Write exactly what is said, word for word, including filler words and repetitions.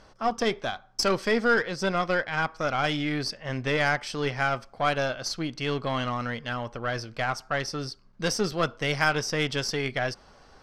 I'll take that. So Favor is another app that I use, and they actually have quite a, a sweet deal going on right now with the rise of gas prices. This is what they had to say, just so you guys